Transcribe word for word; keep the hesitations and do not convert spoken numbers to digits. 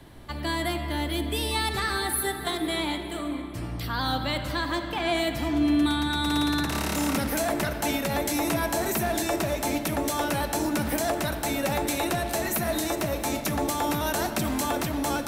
कर कर दिया नास तने तू ठावे था के धुम्मा तू नखरे करती रहेगी रे तेरी सहेली देगी चुम्मा रे तू नखरे करती रहेगी रे तेरी सहेली देगी चुम्मा रे चुम्मा चुम्मा